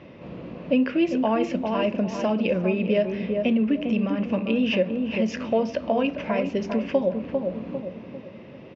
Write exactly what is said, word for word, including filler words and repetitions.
Increased oil supply from Saudi Arabia and weak demand from Asia has caused oil prices to fall.